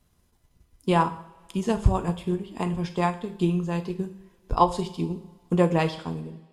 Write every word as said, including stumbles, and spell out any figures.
Ja, dieser fordert natürlich eine verstärkte gegenseitige Beaufsichtigung unter Gleichrangigen.